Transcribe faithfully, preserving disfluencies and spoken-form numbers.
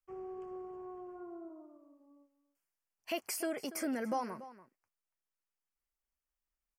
Häxor i tunnelbanan.